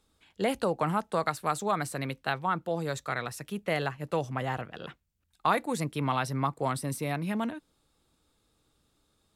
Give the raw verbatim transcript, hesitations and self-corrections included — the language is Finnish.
Lehtoukon hattua kasvaa Suomessa nimittäin vain Pohjois-Karjalassa Kiteellä ja Tohmajärvellä. Aikuisen kimalaisen maku on sen sijaan hieman